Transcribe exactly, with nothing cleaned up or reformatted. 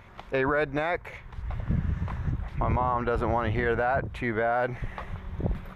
a redneck. My mom doesn't want to hear that, too bad.